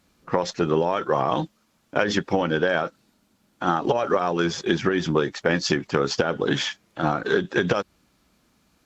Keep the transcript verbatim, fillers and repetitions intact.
across to the light rail. As you pointed out, uh, light rail is, is reasonably expensive to establish. Uh, it, it does